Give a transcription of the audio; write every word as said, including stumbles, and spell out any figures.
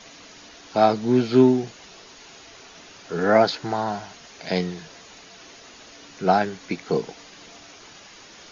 Kalguksu, Rajma and Lime Pickle